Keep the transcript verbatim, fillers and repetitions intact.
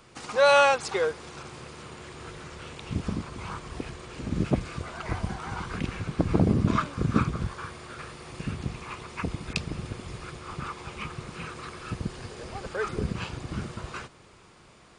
No, I'm scared.